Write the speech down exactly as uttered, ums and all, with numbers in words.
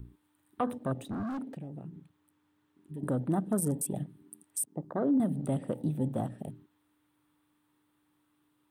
Odpocznij martrowa. Wygodna pozycja. Spokojne wdechy i wydechy.